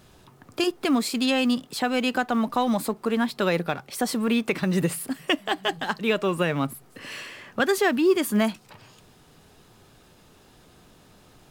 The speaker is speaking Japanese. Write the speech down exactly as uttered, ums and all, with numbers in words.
って言っても知り合いに喋り方も顔もそっくりな人がいるから久しぶりって感じですありがとうございます。私は B ですね。